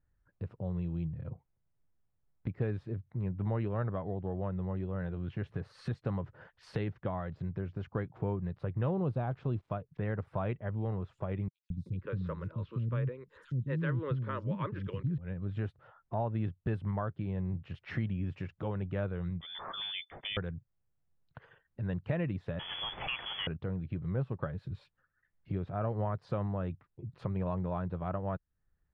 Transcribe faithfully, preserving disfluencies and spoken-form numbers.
If only we knew. Because if you know, the more you learn about World War One, the more you learn that it was just this system of safeguards. And there's this great quote, and it's like, no one was actually fight there to fight. Everyone was fighting because someone else was fighting. And everyone was kind of, well, I'm just going. And it was just all these Bismarckian just treaties just going together. And, and then Kennedy said during the Cuban Missile Crisis, he goes, I don't want some like something along the lines of, I don't want